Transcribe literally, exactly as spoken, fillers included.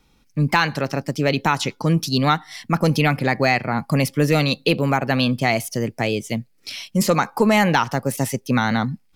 Intanto la trattativa di pace continua, ma continua anche la guerra, con esplosioni e bombardamenti a est del paese. Insomma, com'è andata questa settimana?